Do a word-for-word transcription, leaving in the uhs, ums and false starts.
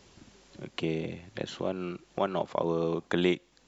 okay there's one one of our colleague